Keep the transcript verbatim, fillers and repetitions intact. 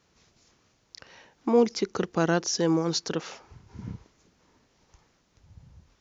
мультик корпорация монстров